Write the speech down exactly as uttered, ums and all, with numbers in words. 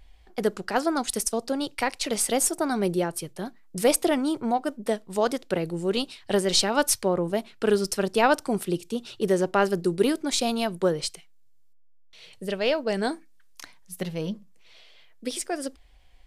е да показва на обществото ни как чрез средствата на медиацията две страни могат да водят преговори, разрешават спорове, предотвратяват конфликти и да запазват добри отношения в бъдеще. Здравей, Албена! Здравей! Бих искала да започна